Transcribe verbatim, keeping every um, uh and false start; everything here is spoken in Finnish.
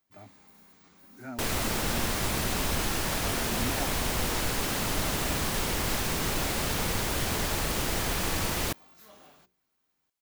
Yhä